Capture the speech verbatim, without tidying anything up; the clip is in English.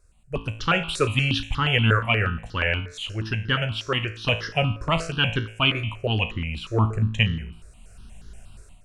But the types of these pioneer ironclads, which had demonstrated such unprecedented fighting qualities, were continued.